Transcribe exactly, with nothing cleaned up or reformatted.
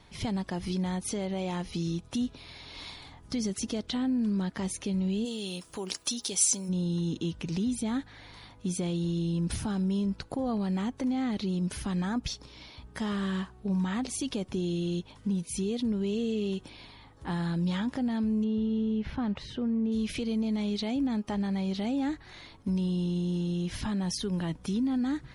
fianakaviana tsirairay avy ity. Toizantsika trano mahakasika ny hoe politika sy ny eglizy a izay mifameno tokoa ao anatiny ary mifanampy ka omaly sika dia nijery ny hoe Uh, miankana amin'ny fandrosoan'ny firenena iray na ny tanàna iray a ny fanasongadinana